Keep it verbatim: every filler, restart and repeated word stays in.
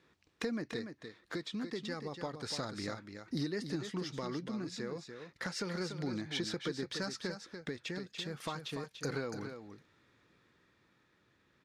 Temete, Temete căci nu degeaba poartă sabia, el este în slujba lui Dumnezeu ca să-l răzbune și să pedepsească pe cel ce face răul.